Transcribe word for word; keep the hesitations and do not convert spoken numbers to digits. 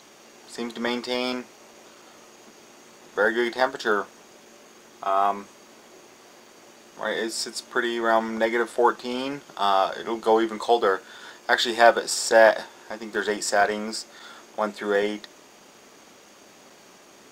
seems to maintain very good temperature. Um, right, it sits pretty around negative fourteen. Uh, it'll go even colder. I actually have it set, I think there's eight settings, one through eight.